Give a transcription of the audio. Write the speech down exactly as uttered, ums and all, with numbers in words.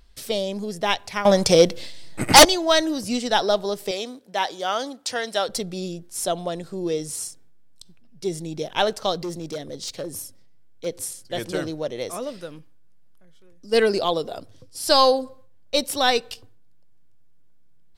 fame, who's that talented, anyone who's usually that level of fame, that young, turns out to be someone who is Disney. Da- I like to call it Disney damage because it's that's Good literally term. What it is. All of them, actually. Literally all of them. So it's like